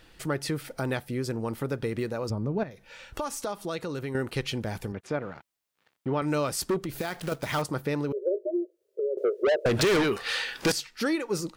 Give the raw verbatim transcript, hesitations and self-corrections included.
for my two uh, nephews and one for the baby that was on the way. Plus stuff like a living room, kitchen, bathroom, et cetera. You want to know a spoopy fact about the house my family was in? I do. The street it was